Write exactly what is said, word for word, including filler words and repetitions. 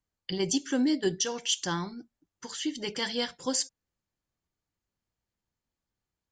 Les diplômés de Georgetown poursuivent des carrières prospères.